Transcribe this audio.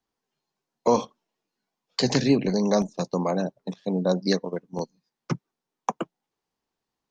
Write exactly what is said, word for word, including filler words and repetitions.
Oh, qué terrible venganza tomará el general Diego Bermúdez.